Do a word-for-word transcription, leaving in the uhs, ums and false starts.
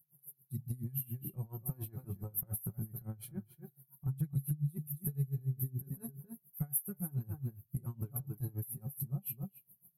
ciddi bir, bir avantaj yakaladılar Verstappen'e karşı. Ancak ikinci pitlere gelindiğinde de Verstappen'le bir undercut denemesi yaptılar.